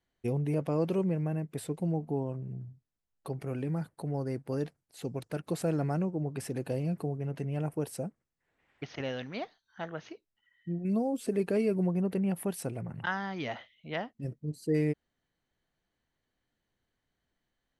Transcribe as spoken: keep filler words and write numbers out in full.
De un día para otro mi hermana empezó como con, con problemas como de poder soportar cosas en la mano, como que se le caían, como que no tenía la fuerza. ¿Que se le dormía? ¿Algo así? No se le caía, como que no tenía fuerza en la mano. Ah, ya, ya. Entonces